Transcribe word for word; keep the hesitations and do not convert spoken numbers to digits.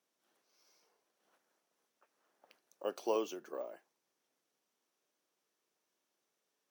Our clothes are dry.